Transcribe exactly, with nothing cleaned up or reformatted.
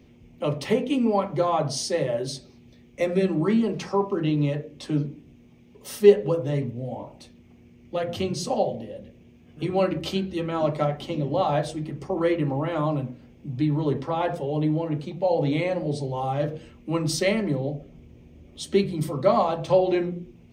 of taking what God says and then reinterpreting it to fit what they want, like King Saul did. He wanted to keep the Amalekite king alive so he could parade him around and be really prideful, and he wanted to keep all the animals alive when Samuel, speaking for God, told him,